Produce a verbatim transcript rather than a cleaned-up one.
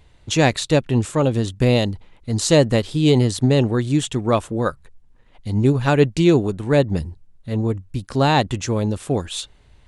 Jack stepped in front of his band and said that he and his men were used to rough work and knew how to deal with Redmen and would be glad to join the force.